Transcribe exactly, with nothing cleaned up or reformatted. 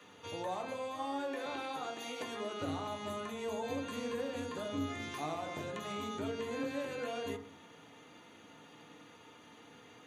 વાલોયાની વધામણી ઓછી રે ધન આજની ઘડી રે રડી